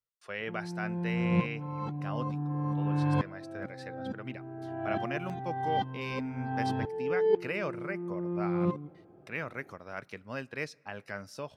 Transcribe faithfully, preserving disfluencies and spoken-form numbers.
Fue bastante caótico todo el sistema este de reservas. Pero mira, para ponerlo un poco en perspectiva, creo recordar, creo recordar que el Model tres alcanzó